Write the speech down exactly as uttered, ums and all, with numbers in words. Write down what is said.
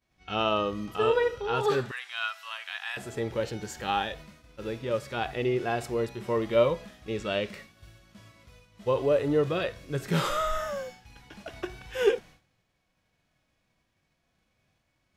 Um, I, I was gonna bring up, like, I asked the same question to Scott. I was like, yo, Scott, any last words before we go? And he's like, what, what in your butt? Let's go.